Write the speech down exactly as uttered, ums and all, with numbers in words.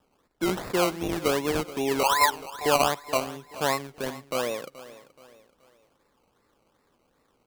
Please show me the way to Long Hua Feng Huang Temple.